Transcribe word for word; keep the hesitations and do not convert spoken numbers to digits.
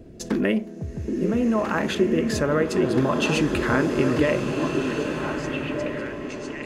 Instantly, you may not actually be accelerating as much as you can in game.